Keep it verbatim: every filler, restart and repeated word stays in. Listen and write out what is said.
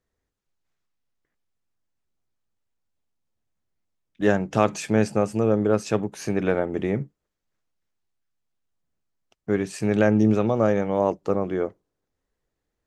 Yani tartışma esnasında ben biraz çabuk sinirlenen biriyim. Böyle sinirlendiğim zaman aynen o alttan alıyor.